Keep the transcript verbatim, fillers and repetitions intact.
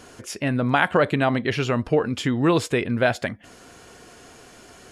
And the macroeconomic issues are important to real estate investing.